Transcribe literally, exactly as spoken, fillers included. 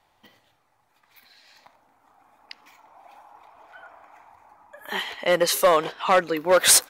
And his phone hardly works.